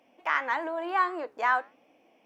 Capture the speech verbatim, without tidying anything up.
การนะรู้หรือยังหยุดยาว